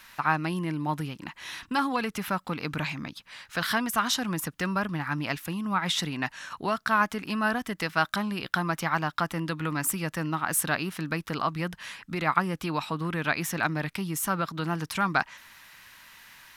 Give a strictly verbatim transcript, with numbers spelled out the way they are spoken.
العامين الماضيين. ما هو الاتفاق الإبراهيمي؟ في الخامس عشر من سبتمبر من عام ألفين وعشرين وقعت الإمارات اتفاقا لإقامة علاقات دبلوماسية مع إسرائيل في البيت الأبيض برعاية وحضور الرئيس الأمريكي السابق دونالد ترامب.